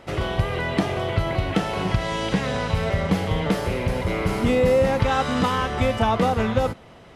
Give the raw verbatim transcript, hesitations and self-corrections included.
Yeah, I got my guitar, but I love